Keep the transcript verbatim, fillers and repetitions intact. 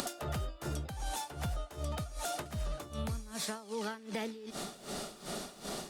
Mana жалған дәлел